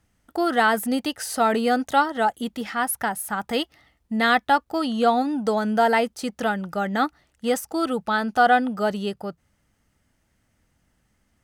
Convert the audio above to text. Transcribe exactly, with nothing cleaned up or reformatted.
को राजनीतिक षड्यन्त्र र इतिहासका साथै नाटकको यौन द्वन्द्वलाई चित्रण गर्न यसको रूपान्तरण गरिएको।